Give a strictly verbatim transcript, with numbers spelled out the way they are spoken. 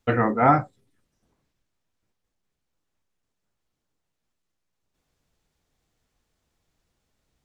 Pra jogar.